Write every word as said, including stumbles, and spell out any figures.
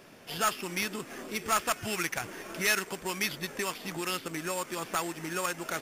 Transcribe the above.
assumido em praça pública, que era o compromisso de ter uma segurança melhor, ter uma saúde melhor, uma educação